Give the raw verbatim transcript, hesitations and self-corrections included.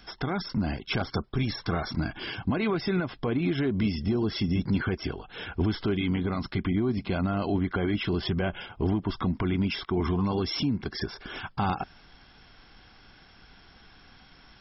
Страстная, часто пристрастная, Мария Васильевна в Париже без дела сидеть не хотела. В истории эмигрантской периодики она увековечила себя выпуском полемического журнала «Синтаксис», а